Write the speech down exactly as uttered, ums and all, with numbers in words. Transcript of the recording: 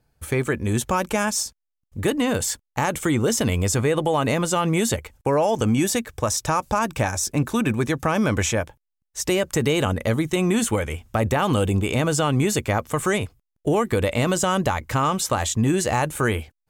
Favorite news podcasts? Good news. Ad-free listening is available on Amazon Music for all the music plus top podcasts included with your Prime membership. Stay up to date on everything newsworthy by downloading the Amazon Music app for free or go to amazon.com slash news ad free.